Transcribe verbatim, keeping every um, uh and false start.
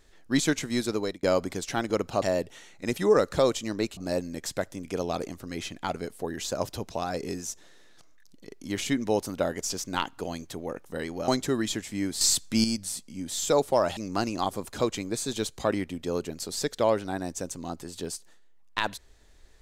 Research reviews are the way to go because trying to go to PubMed, and if you were a coach and you're making med and expecting to get a lot of information out of it for yourself to apply, is you're shooting bullets in the dark. It's just not going to work very well. Going to a research review speeds you so far ahead. Money off of coaching. This is just part of your due diligence. So six dollars and ninety-nine cents a month is just absolutely